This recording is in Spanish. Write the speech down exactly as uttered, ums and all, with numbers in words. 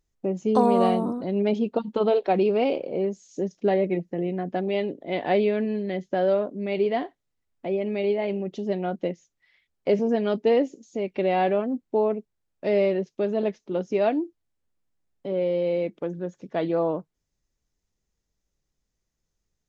Pues sí, mira, en, Oh, en México todo el Caribe es, es playa cristalina. También eh, hay un estado, Mérida, ahí en Mérida hay muchos cenotes. Esos cenotes se crearon por, eh, después de la explosión, eh, pues ves que cayó